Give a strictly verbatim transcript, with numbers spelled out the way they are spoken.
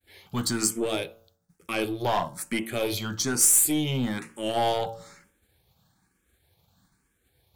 which is what I love, because you're just seeing it all